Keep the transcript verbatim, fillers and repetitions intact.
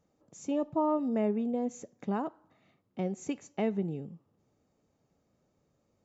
Singapore Mariners' Club and Sixth Avenue